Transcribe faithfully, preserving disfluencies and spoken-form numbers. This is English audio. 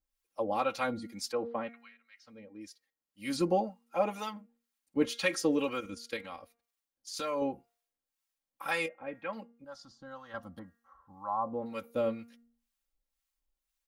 a lot of times you can still find a way to make something at least usable out of them, which takes a little bit of the sting off. So I I don't necessarily have a big problem with them.